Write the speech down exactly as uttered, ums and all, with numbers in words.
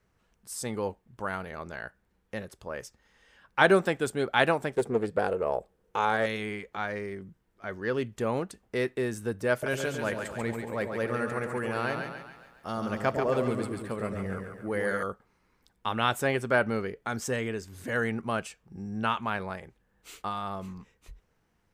single brownie on there in its place. I don't think this movie. I don't think this movie's bad at all. I I I really don't. It is the definition, like like, twenty, like Blade Runner twenty forty-nine, um, and a couple other movies we've covered on here. Where I'm not saying it's a bad movie. I'm saying it is very much not my lane. Um,